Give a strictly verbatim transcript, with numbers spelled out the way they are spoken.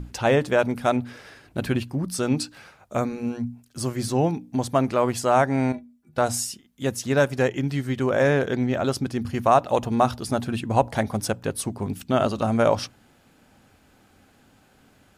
geteilt werden kann, natürlich gut sind. Ähm, sowieso muss man, glaube ich, sagen, dass jetzt jeder wieder individuell irgendwie alles mit dem Privatauto macht, ist natürlich überhaupt kein Konzept der Zukunft, ne? Also da haben wir auch